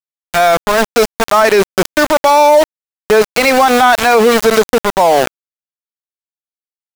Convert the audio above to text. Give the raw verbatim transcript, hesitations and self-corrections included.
Uh, for instance, tonight is the Super Bowl. Does anyone not know who's in the Super Bowl?